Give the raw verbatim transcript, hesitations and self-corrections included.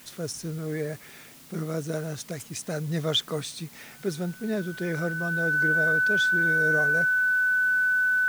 Fascynuje, wprowadza nas w taki stan nieważkości. Bez wątpienia tutaj hormony odgrywają też rolę.